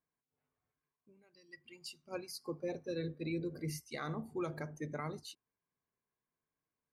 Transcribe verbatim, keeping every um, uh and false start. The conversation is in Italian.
Una delle principali scoperte del periodo cristiano fu la cattedrale civica.